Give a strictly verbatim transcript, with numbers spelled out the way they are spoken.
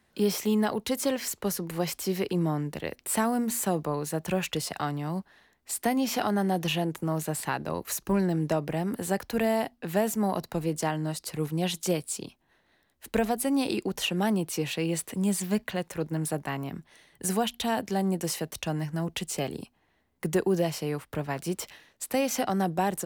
Jeśli nauczyciel w sposób właściwy i mądry całym sobą zatroszczy się o nią, stanie się ona nadrzędną zasadą, wspólnym dobrem, za które wezmą odpowiedzialność również dzieci. Wprowadzenie i utrzymanie ciszy jest niezwykle trudnym zadaniem, zwłaszcza dla niedoświadczonych nauczycieli. Gdy uda się ją wprowadzić, staje się ona bardzo